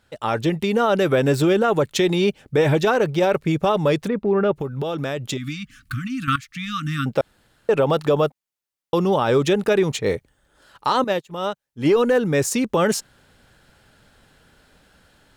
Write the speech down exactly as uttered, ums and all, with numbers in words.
Argentina અને Venezuela વચ્ચેની બે હજાર અગિયાર ફિફા મૈત્રીપૂર્ણ ફૂટબોલ મેચ જેવી ઘણી રાષ્ટ્રીય અને આંતરરાષ્ટ્રીય રમતગમત સ્પર્ધાઓનું આયોજન કર્યું છે. આ મેચમાં લિયોનેલ મેસ્સી પણ